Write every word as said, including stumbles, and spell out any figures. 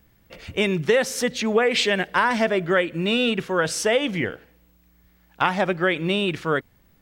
In this situation, I have a great need for a Savior. I have a great need for a